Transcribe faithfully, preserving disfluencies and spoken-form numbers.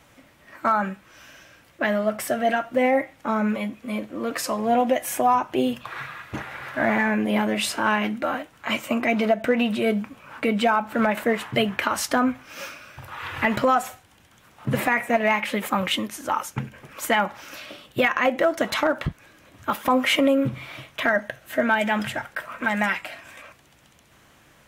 Um, by the looks of it up there, um, it, it looks a little bit sloppy around the other side, but I think I did a pretty good, good job for my first big custom. And plus, the fact that it actually functions is awesome. So, yeah, I built a tarp, a functioning tarp for my dump truck, my Mack.